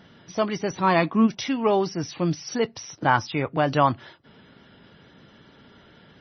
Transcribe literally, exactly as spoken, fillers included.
Somebody says, hi, I grew two roses from slips last year. Well done.